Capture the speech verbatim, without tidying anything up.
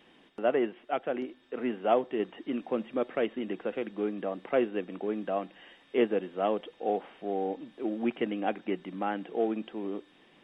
That has actually resulted in consumer price index actually going down. Prices have been going down as a result of uh, weakening aggregate demand owing to